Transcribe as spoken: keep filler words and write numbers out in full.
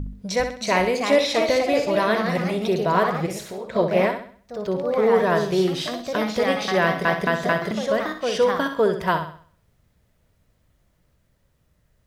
जब challenger shuttle में उड़ान भरने के बाद विस्फोट हो गया तो पूरा देश अंतरिक्ष यात्रा पर शोकाकुल था।